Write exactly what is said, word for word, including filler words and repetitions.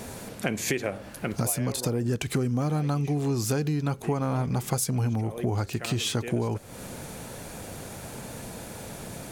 Nasema tutarejea tukiwa imara na nguvu zaidi na kuwa na nafasi muhimu kuhakikisha kuwa